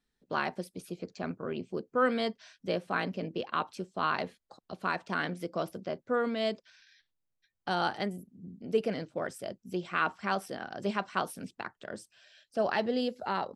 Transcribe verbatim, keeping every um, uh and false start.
apply for specific temporary food permit, their fine can be up to five, five times the cost of that permit. Uh, and they can enforce it. They have health. Uh, they have health inspectors. So I believe uh,